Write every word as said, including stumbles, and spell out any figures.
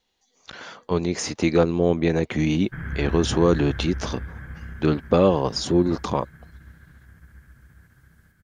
Onyx est également bien accueilli et reçoit le titre de par sous le train.